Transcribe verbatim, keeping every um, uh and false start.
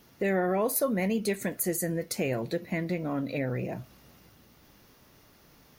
There are also many differences in the tail depending on area.